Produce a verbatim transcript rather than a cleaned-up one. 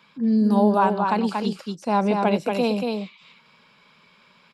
No va, no No va, no califica. O califica. O sea, me sea, me parece parece que que